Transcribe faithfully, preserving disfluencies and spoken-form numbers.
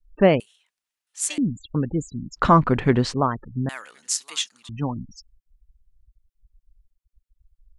Faye, seeing us from a distance, conquered her dislike of Marilyn sufficiently to join us.